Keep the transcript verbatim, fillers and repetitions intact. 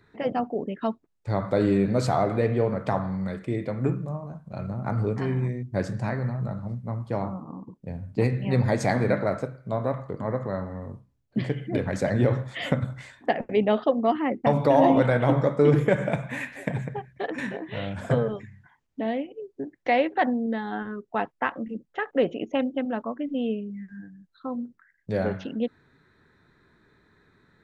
cây rau củ thì không. Không, tại vì nó sợ đem vô là trồng này kia trong nước nó đó, là nó ảnh hưởng tới À, hệ sinh thái của nó, là nó không nó không ờ, cho. Dạ. Chứ, ngặt nhưng mà nghèo. hải sản thì rất là thích, nó rất tụi nó rất là khuyến khích đem hải sản vô. Tại vì nó không có hải sản Không có, tươi. bên này nó không có tươi. À, Ừ, đấy. Cái phần à, quà tặng thì chắc để chị xem xem là có cái gì à, không, rồi dạ. chị nghiên